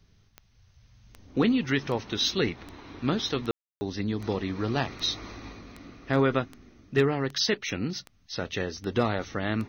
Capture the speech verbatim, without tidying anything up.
When you drift off to sleep, most of the muscles in your body relax. However, there are exceptions, such as the diaphragm,